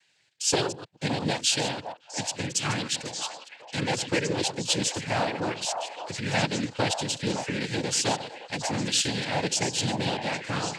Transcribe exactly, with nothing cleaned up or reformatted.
So, in a nutshell, that's what a time scale. And that's pretty much the gist of how it works. If you have any questions, feel free to hit us up and come to see how it's at gmail dot com.